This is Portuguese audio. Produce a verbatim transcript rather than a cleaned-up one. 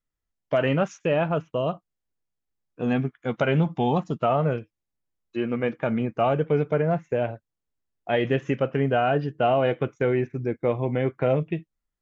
Parei na serra só. Eu lembro que eu parei no posto e tal, né? De, no meio do caminho e tal, e depois eu parei na serra. Aí desci pra Trindade e tal, aí aconteceu isso de que eu arrumei o camp.